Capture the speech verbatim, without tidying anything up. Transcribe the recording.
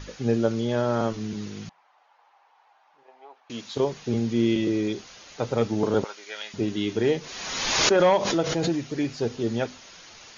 nella mia, mh, nel mio ufficio, quindi a tradurre praticamente i libri, però la casa editrice che mi ha